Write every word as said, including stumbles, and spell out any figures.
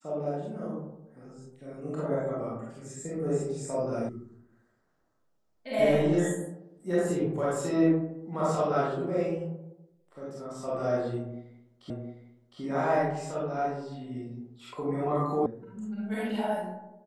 Saudade não, ela ela nunca vai acabar, porque você sempre vai sentir saudade. É, É, e as e assim, pode ser uma saudade do bem, pode ser uma saudade que: "Ai, que saudade de de comer uma coisa". Uhum, verdade.